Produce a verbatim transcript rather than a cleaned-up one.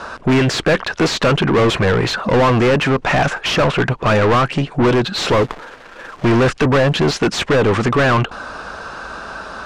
We inspect the stunted rosemaries along the edge of a path sheltered by a rocky, wooded slope. We lift the branches that spread over the ground.